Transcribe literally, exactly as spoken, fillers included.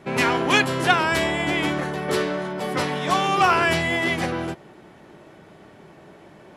Now we're dying from your lying.